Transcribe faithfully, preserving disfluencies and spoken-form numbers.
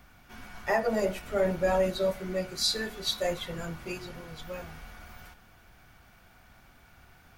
Avalanche-prone valleys often make a surface station unfeasible as well.